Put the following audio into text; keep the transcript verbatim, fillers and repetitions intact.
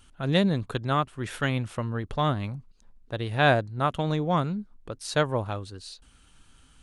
Olenin could not refrain from replying that he had not only one, but several houses.